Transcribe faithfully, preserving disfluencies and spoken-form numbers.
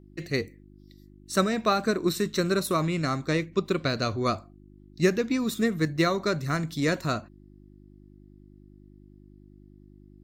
थे। समय पाकर उसे चंद्रस्वामी नाम का एक पुत्र पैदा हुआ। यद्यपि उसने विद्याओं का ध्यान किया था,